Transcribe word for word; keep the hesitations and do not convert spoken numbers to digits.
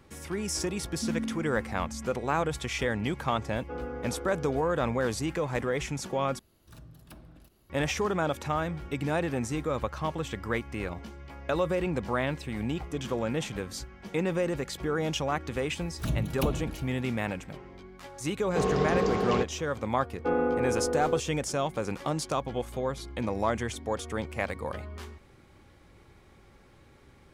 three city-specific Twitter accounts that allowed us to share new content and spread the word on where Zico hydration squads. In a short amount of time, Ignited and Zico have accomplished a great deal, elevating the brand through unique digital initiatives, innovative experiential activations, and diligent community management. Zico has dramatically grown its share of the market and is establishing itself as an unstoppable force in the larger sports drink category.